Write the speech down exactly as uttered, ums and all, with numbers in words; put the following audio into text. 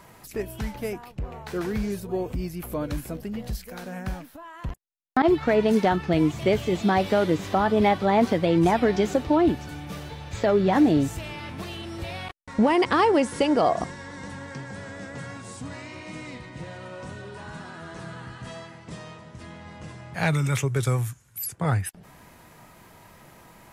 Spit Free Cake. They're reusable, easy, fun, and something you just gotta have. I'm craving dumplings. This is my go-to spot in Atlanta. They never disappoint. So yummy. When I was single. Add a little bit of spice.